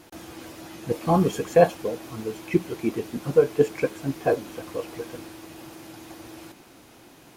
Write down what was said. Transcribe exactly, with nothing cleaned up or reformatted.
The plan was successful and was duplicated in other districts and towns across Britain.